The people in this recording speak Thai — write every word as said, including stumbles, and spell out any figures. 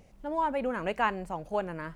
แล้วเมื่อวานไปดูหนังด้วยกันสองคนนะนะ